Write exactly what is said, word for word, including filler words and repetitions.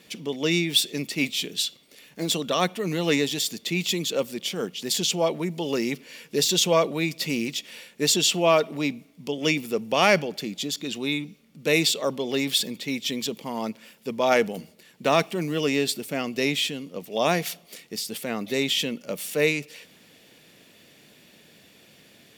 believes and teaches. And so doctrine really is just the teachings of the church. This is what we believe. This is what we teach. This is what we believe the Bible teaches, because we base our beliefs and teachings upon the Bible. Doctrine really is the foundation of life. It's the foundation of faith.